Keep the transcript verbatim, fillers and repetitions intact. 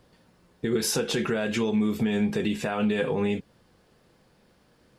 It was such a gradual movement that he found it only